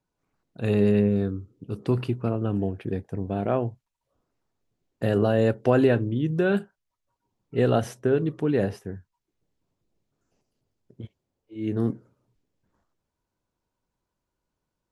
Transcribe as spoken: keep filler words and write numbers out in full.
É, eu tô aqui com ela na mão, deixa eu ver que tá no varal. Ela é poliamida, elastano e poliéster. E, e não.